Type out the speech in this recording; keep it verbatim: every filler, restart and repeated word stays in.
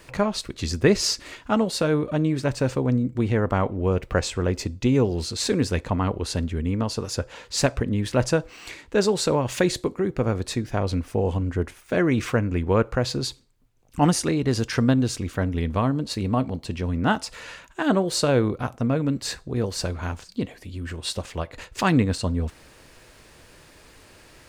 podcast, which is this, and also a newsletter for when we hear about WordPress related deals. As soon as they come out, we'll send you an email, so that's a separate newsletter. There's also our Facebook group of over two thousand four hundred very friendly WordPressers. Honestly, it is a tremendously friendly environment, so you might want to join that. And also, at the moment, we also have, you know, the usual stuff like finding us on your